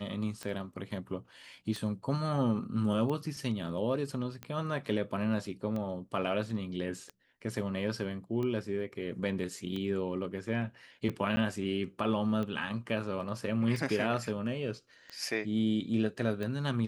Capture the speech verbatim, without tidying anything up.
en Instagram, por ejemplo, y son como nuevos diseñadores o no sé qué onda, que le ponen así como palabras en inglés que según ellos se ven cool, así de que bendecido o lo que sea, y ponen así palomas blancas o no sé, muy inspirados según ellos, Sí. y, y la- te las venden a mil